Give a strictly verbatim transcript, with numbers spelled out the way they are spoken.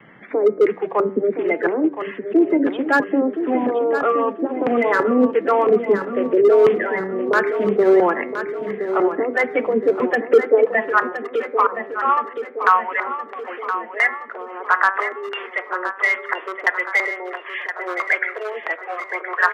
site-uri cu conținut ilegal și solicitați în sumă plata unei amenzi de două mii cinci sute de lei în maxim de ore. Amenda este concepută special pentru aceste fapte sau atacatorii se folosesc adesea de termeni extreme, precum pornografie